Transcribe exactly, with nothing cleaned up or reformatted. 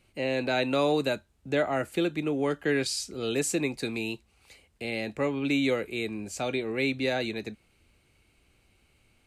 And I know that there are Filipino workers listening to me, and probably you're in Saudi Arabia, United